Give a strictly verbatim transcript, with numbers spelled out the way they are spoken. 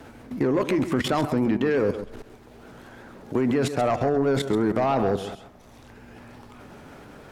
you're looking for something to do. We just had a whole list of revivals.